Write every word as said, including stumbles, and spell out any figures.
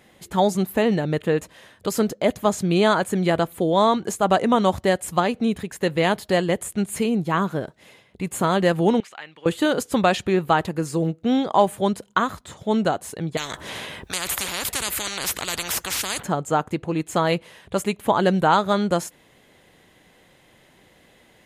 tausend Fällen ermittelt. Das sind etwas mehr als im Jahr davor, ist aber immer noch der zweitniedrigste Wert der letzten zehn Jahre. Die Zahl der Wohnungseinbrüche ist zum Beispiel weiter gesunken auf rund achthundert im Jahr. Mehr als die Hälfte davon ist allerdings gescheitert, sagt die Polizei. Das liegt vor allem daran, dass